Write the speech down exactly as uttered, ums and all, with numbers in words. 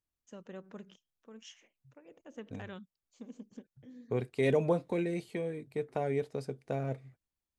Eso, pero ¿por qué? ¿Por qué? ¿Por qué te Sí. aceptaron? Porque era un buen colegio y que estaba abierto a aceptar.